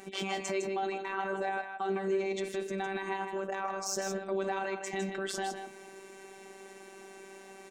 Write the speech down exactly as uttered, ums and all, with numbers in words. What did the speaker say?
You can't take money out of that under the age of fifty-nine and a half without a seven or without a ten percent